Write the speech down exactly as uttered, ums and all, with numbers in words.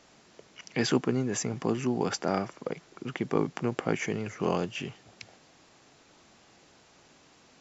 its opening the Singapore Zoo was staffed by zookeepers with no prior training in zoology